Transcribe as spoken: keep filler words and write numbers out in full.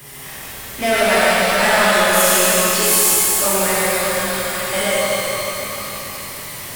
Never mind, I don't want to see you. Just go wherever.